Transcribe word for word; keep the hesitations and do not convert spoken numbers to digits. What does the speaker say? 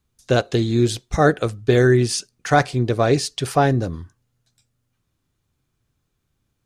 that they use part of Barry's tracking device to find them.